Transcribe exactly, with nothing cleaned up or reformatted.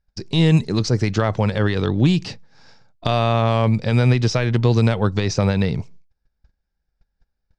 in. It looks like they drop one every other week. Um, and then they decided to build a network based on that name.